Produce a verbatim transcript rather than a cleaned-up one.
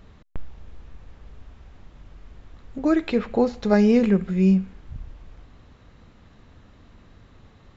горький вкус твоей любви